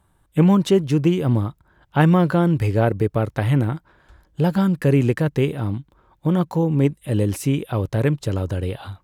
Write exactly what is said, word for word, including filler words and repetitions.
ᱮᱢᱚᱱᱪᱮᱫ ᱡᱚᱫᱤ ᱟᱢᱟᱜ ᱟᱭᱢᱟᱜᱟᱱ ᱵᱷᱮᱜᱟᱨ ᱵᱮᱯᱟᱨ ᱛᱟᱦᱮᱸᱱᱟ, ᱞᱟᱜᱟᱱ ᱠᱟᱹᱨᱤ ᱞᱮᱠᱟᱛᱮ ᱟᱢ ᱚᱱᱟᱠᱚ ᱢᱤᱫ ᱮᱞᱹᱮᱞᱹᱥᱤ ᱟᱣᱛᱟᱨᱮᱢ ᱪᱟᱞᱟᱣ ᱫᱟᱲᱮᱭᱟᱜᱼᱟ ᱾